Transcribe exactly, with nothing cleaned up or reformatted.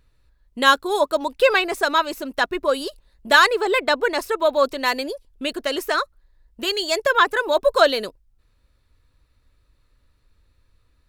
నాకు ఒక ముఖ్యమైన సమావేశం తప్పిపోయి, దానివల్ల డబ్బు నష్టపోబోతున్నానని మీకు తెలుసా? దీన్ని ఎంతమాత్రం ఒప్పుకోలేను.